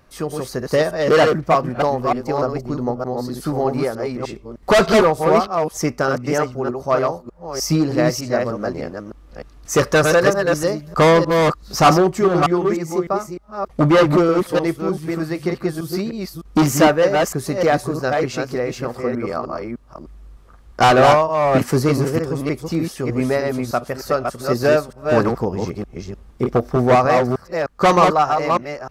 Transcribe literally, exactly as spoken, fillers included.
sur cette terre, et la plupart du temps, en vérité, on a beaucoup de manquements, c'est souvent lié à notre péché. Quoi qu'il en soit, c'est un bien pour le croyant s'il réagit de la bonne manière. Certains salafs disaient, quand sa monture ne lui obéissait pas, ou bien que son épouse lui faisait quelques soucis, il savait que c'était à cause d'un péché qu'il avait fait entre lui et Allah. Alors, il faisait une rétrospective sur lui-même, sur sa personne, sur ses œuvres, pour les corriger. Et pour pouvoir être comme Allah aime